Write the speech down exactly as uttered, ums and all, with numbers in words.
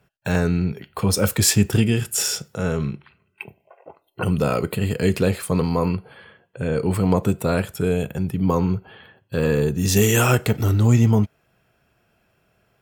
En ik was even getriggerd, um, omdat we kregen uitleg van een man uh, over mattetaarten. En die man uh, die zei, ja, ik heb nog nooit iemand